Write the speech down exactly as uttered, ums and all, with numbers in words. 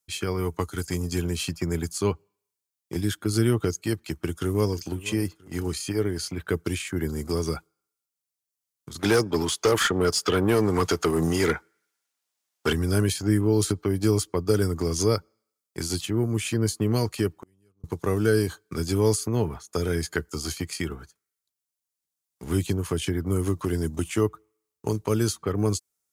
освещало его покрытое недельной щетиной лицо, и лишь козырек от кепки прикрывал от лучей его серые, слегка прищуренные глаза. Взгляд был уставшим и отстраненным от этого мира. Временами седые волосы то и дело спадали на глаза, из-за чего мужчина снимал кепку и, нервно поправляя их, надевал снова, стараясь как-то зафиксировать. Выкинув очередной выкуренный бычок, он полез в карман